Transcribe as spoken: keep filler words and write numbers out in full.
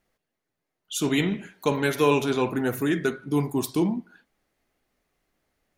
Sovint, com més dolç és el primer fruit d'un costum,